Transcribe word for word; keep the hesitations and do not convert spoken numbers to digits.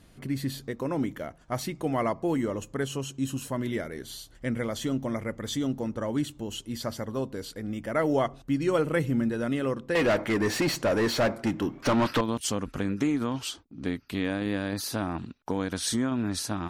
crisis económica, así como al apoyo a los presos y sus familiares. En relación con la represión contra obispos y sacerdotes en Nicaragua, pidió al régimen de Daniel Ortega que desista de esa actitud. Estamos todos sorprendidos de que haya esa coerción, esa